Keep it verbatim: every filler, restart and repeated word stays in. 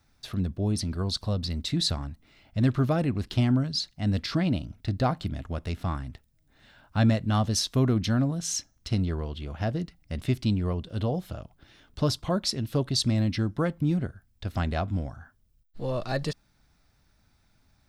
from the Boys and Girls Clubs in Tucson, and they're provided with cameras and the training to document what they find. I met novice photojournalists, ten-year-old Yocheved and fifteen-year-old Adolfo, plus Parks and Focus manager Brett Muter to find out more. Well, I just